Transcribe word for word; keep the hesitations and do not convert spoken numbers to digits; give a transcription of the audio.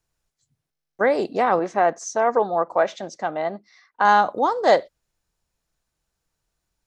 Great. Yeah, we've had several more questions come in. Uh, one that